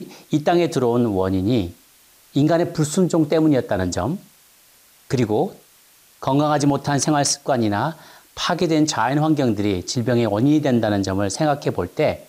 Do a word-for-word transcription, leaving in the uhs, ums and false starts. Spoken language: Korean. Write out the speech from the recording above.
이 땅에 들어온 원인이 인간의 불순종 때문이었다는 점, 그리고 건강하지 못한 생활 습관이나 파괴된 자연 환경들이 질병의 원인이 된다는 점을 생각해 볼 때